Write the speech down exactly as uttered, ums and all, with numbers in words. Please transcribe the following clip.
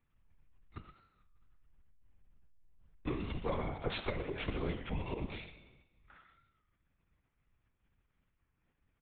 うん、まあ、確かにそれはいいと思うんです。